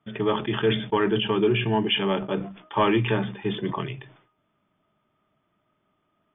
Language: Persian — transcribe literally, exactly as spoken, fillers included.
که وقتی خرس وارد چادر شما بشود و تاریک است حس می‌کنید.